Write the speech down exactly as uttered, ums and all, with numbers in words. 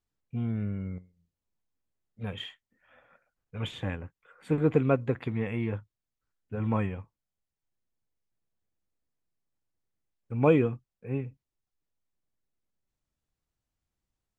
مم. ماشي، نمشيها لك. صيغة المادة الكيميائية للمية. المية ايه؟